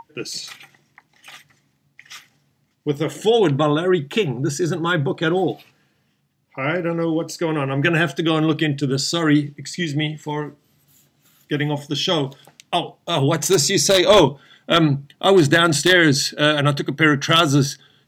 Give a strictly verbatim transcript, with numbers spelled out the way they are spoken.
this. With a foreword by Larry King. This isn't my book at all. I don't know what's going on. I'm going to have to go and look into this. Sorry, excuse me for getting off the show. Oh, oh, what's this you say? Oh, um, I was downstairs uh, and I took a pair of trousers